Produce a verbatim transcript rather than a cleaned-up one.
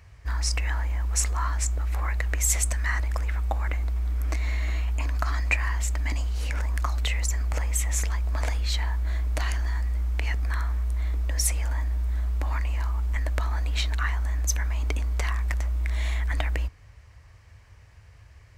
Australia was lost before it could be systematically recorded. In contrast, many healing cultures in places like Malaysia, Thailand, Vietnam, New Zealand, Borneo, and the Polynesian Islands remained intact and are being